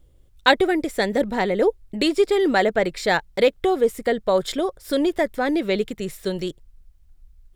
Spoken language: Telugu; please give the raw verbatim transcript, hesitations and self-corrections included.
అటువంటి సందర్భాలలో, డిజిటల్ మల పరీక్ష రెక్టోవెసికల్ పౌచ్లో సున్నితత్వాన్ని వెలికి తీస్తుంది.